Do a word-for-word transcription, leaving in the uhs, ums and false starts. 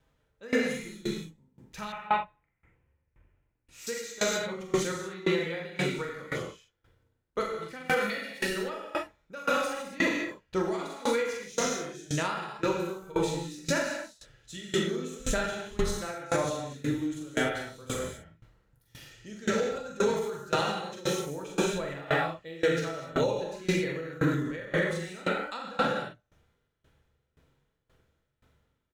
I think he's top six, seven coaches conservatively in the N B A. I think he's a great coach. But you kind of have a hand and say, you know what? Nothing else I can do. The roster, the way it's constructed, is not built for postseason success. So you can lose potentially points tonight in the offseason, you lose to the Mavericks in the first round. You can open the door for Don Mitchell to force his way out, and they're trying to blow up the team, get rid of Rudy Gobert, and saying, I'm done.